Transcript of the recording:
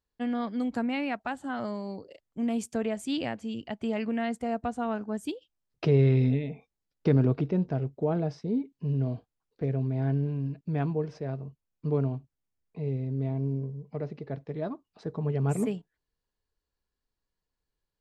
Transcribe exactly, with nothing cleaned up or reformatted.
No, no, nunca me había pasado una historia así. ¿A ti, a ti alguna vez te había pasado algo así? Que, que me lo quiten tal cual así, no, pero me han, me han bolseado. Bueno, eh, me han, ahora sí que cartereado, no sé cómo llamarlo. Sí.